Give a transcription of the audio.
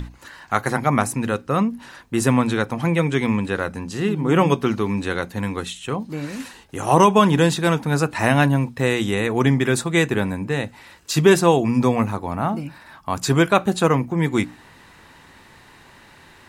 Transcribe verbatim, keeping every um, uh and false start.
아까 잠깐 말씀드렸던 미세먼지 같은 환경적인 문제라든지 뭐 이런 것들도 문제가 되는 것이죠. 네. 여러 번 이런 시간을 통해서 다양한 형태의 올인비를 소개해드렸는데 집에서 운동을 하거나 네. 어, 집을 카페처럼 꾸미고 있고